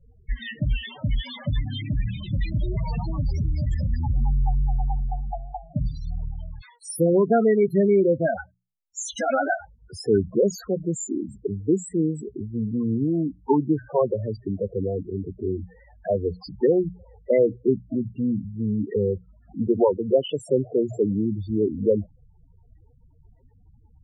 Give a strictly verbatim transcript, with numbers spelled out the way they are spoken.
そのために手に入れた力だ。So guess what this is? This is the new audio file that has been recommended in the game as of today, and it would be the uh, the well, the gacha sentence that you would hear when